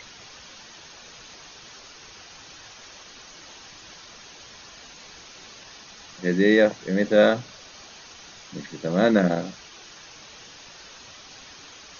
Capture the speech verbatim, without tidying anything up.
هدية في قيمتها مش في تمنها.